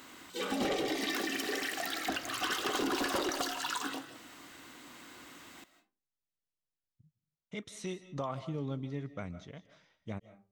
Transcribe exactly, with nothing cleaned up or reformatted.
Hepsi dahil olabilir bence. Yani